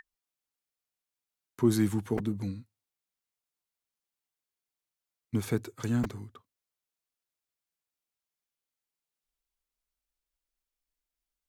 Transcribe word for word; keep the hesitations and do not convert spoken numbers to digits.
Posez-vous pour de bon. Ne faites rien d'autre.